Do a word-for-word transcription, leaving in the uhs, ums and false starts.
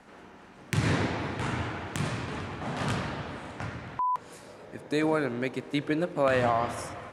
If they want to make it deep in the playoffs,